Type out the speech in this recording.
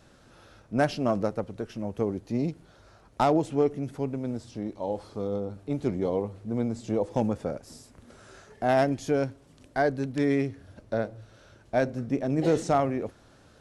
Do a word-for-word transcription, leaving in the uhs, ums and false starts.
National Data Protection Authority, I was working for the Ministry of uh, Interior, the Ministry of Home Affairs. And uh, at, the, uh, at the anniversary of